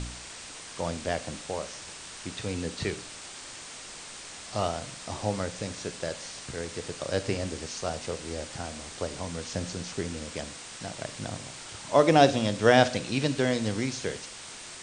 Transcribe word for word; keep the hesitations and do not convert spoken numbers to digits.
going back and forth between the two. Uh, Homer thinks that that's very difficult. At the end of this slideshow, if we have time, I'll play Homer Simpson screaming again. Not right now. Organizing and drafting, even during the research.